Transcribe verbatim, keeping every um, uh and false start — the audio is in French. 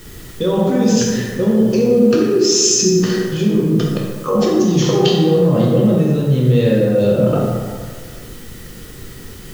Et en plus, et en plus, je, en fait, je crois qu'il y en a, il y en a des animés. Euh,